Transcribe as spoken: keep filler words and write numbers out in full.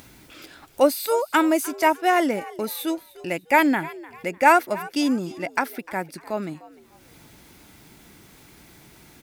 Osu amesitsatƒea le Osu le Ghana le Gulf of Guinea le Afrika dukɔ me.